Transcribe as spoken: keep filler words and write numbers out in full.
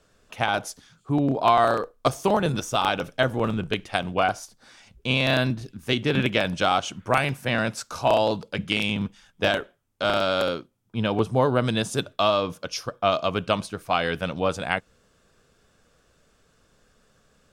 Cats, who are a thorn in the side of everyone in the Big Ten West. And they did it again, Josh. Brian Ferentz called a game that, uh, you know, was more reminiscent of a tr- uh, of a dumpster fire than it was an act.